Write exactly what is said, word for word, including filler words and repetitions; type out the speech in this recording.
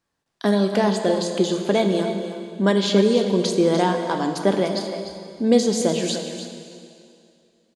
En el cas de l'esquizofrènia, mereixeria considerar, abans de res, més assajos.